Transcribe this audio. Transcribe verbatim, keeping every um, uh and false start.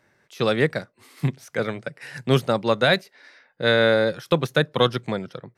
человека, скажем так, нужно обладать, э, чтобы стать проект-менеджером.